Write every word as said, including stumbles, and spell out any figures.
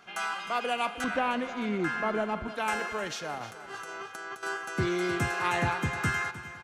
Babylon I put on the heat, Babylon I put on the pressure. Team Iron.